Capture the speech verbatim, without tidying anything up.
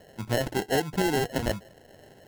Imposter on portal and